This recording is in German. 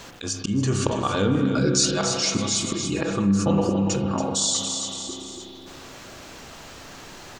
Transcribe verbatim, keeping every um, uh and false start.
Es diente vor allem als Jagdschutz für die Herren von Rothenhaus.